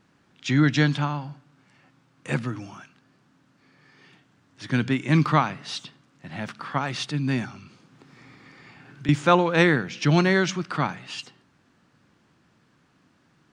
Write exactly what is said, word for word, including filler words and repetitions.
Jew or Gentile, everyone is going to be in Christ and have Christ in them. Be fellow heirs, joint heirs with Christ.